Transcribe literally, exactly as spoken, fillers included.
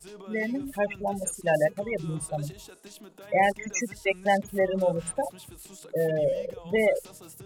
beklentilerinin karşılanmasıyla alakalı ya bu insanın. Eğer küçük beklentilerin olursa e, ve